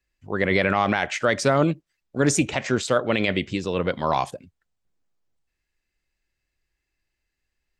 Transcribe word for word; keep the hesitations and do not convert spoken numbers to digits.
We're going to get an on-match strike zone. We're going to see catchers start winning M V Ps a little bit more often.